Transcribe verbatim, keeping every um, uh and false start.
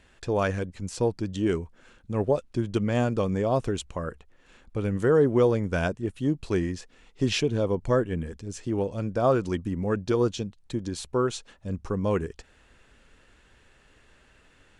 till I had consulted you, nor what to demand on the author's part, but am very willing that, if you please, he should have a part in it, as he will undoubtedly be more diligent to disperse and promote it.